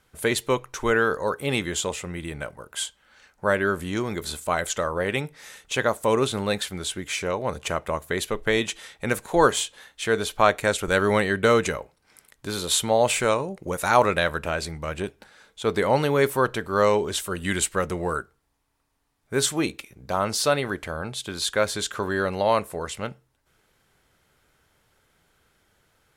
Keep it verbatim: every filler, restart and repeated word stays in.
Facebook, Twitter, or any of your social media networks. Write a review and give us a five-star rating. Check out photos and links from this week's show on the Chop Talk Facebook page. And of course, share this podcast with everyone at your dojo. This is a small show without an advertising budget, so the only way for it to grow is for you to spread the word. This week, Don Sonny returns to discuss his career in law enforcement.